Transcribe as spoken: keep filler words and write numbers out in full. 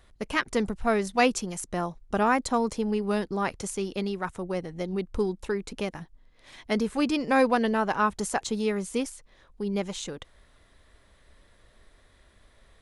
The captain proposed waiting a spell, but I told him we weren't like to see any rougher weather than we'd pulled through together, and if we didn't know one another after such a year as this, we never should.